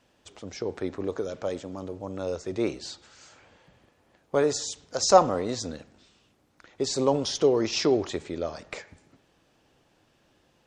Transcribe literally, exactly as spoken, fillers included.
I'm sure people look at that page and wonder what on earth it is. Well, it's a summary, isn't it? It's a long story short, if you like.